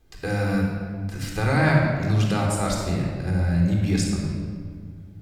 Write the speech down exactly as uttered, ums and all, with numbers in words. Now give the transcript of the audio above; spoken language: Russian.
Э, т- вторая нужда в Царстве э, Небесном